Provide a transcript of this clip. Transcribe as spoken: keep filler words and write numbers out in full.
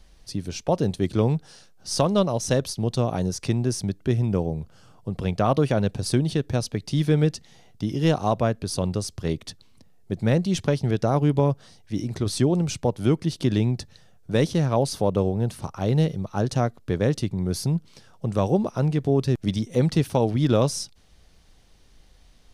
Sportentwicklung, sondern auch selbst Mutter eines Kindes mit Behinderung und bringt dadurch eine persönliche Perspektive mit, die ihre Arbeit besonders prägt. Mit Mandy sprechen wir darüber, wie Inklusion im Sport wirklich gelingt, welche Herausforderungen Vereine im Alltag bewältigen müssen und warum Angebote wie die M T V Wheelers